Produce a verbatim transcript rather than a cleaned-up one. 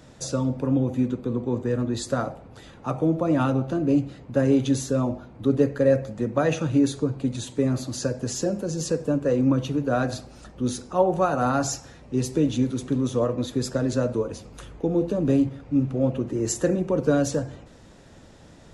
São promovido pelo governo do estado, acompanhado também da edição do decreto de baixo risco que dispensam setecentas e setenta e uma atividades dos alvarás expedidos pelos órgãos fiscalizadores, como também um ponto de extrema importância